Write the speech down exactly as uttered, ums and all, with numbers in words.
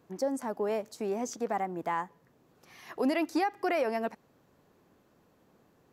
안전사고에 주의하시기 바랍니다. 오늘은 기압골의 영향을